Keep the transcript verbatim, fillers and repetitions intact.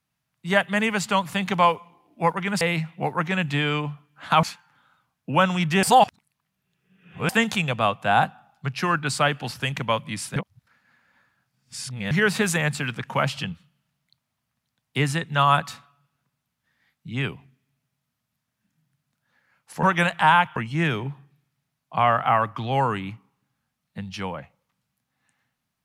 Yet many of us don't think about what we're going to say, what we're going to do, how, when we do. We're thinking about that. Mature disciples think about these things. Here's his answer to the question. Is it not you? If we're going to act for you, are our glory and joy.